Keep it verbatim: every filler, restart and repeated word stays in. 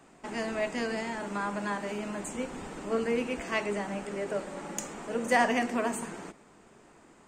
घर में बैठे हुए हैं और माँ बना रही है मछली, बोल रही है कि खा के जाने के लिए, तो रुक जा रहे हैं थोड़ा सा।